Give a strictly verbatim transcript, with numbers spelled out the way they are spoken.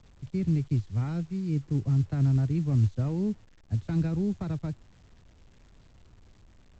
Firy ny ankizy vavy eto Antananarivo amin'izao, Trangaroa farafaha